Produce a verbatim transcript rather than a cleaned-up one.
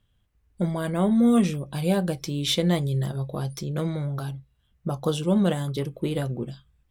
Omwana w'omwojo ari ahagati y'ishe na nyina bakwataine omu ngaro bakozirwe omu rangi erikwiragura.